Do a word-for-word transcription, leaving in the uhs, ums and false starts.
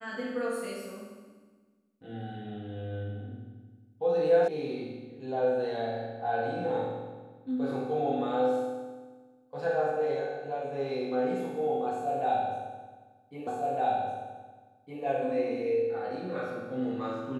del proceso. Mm, podría que las de ha harina, pues, son Ujú. como más, o sea, las de las de maíz son como más saladas, y las saladas, y las Ok. de harina son como más dulces.